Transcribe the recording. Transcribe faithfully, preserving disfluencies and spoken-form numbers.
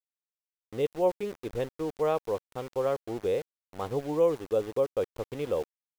Networking ইভেণ্টটোৰ পৰা প্ৰস্থান কৰাৰ পূৰ্বে মানুহবোৰৰ যোগাযোগৰ তথ্যখিনি লওক।